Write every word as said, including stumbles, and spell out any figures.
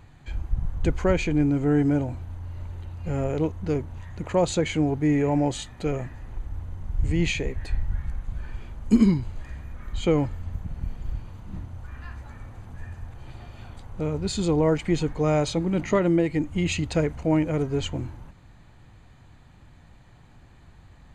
depression in the very middle. Uh, it'll, the the cross section will be almost uh, V-shaped. So uh, this is a large piece of glass. I'm going to try to make an Ishii type point out of this one.